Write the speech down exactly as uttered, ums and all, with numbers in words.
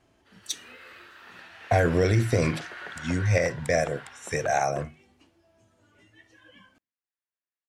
"I really think you had better," said Allen.